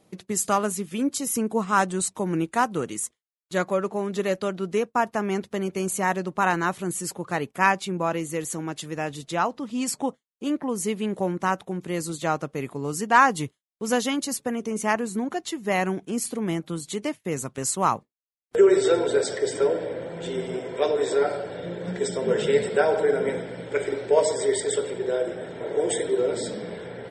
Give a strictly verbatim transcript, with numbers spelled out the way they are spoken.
oito pistolas e vinte e cinco rádios comunicadores. De acordo com o diretor do Departamento Penitenciário do Paraná, Francisco Caricati, embora exerçam uma atividade de alto risco, inclusive em contato com presos de alta periculosidade, os agentes penitenciários nunca tiveram instrumentos de defesa pessoal. Priorizamos essa questão de valorizar a questão do agente, dar o treinamento para que ele possa exercer sua atividade com segurança.